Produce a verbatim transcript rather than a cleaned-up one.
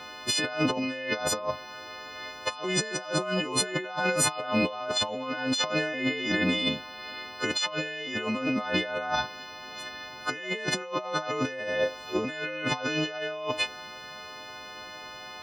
시한동네에서 당대 작은 요셉이라는 사람과 정원한 처녀에게 이르니 그 처녀의 이름은 마리아라. 그에게 들어가 가로되 은혜를 받은 자여